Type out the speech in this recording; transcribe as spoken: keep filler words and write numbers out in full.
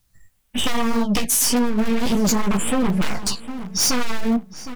he gets to really enjoy the food of it. So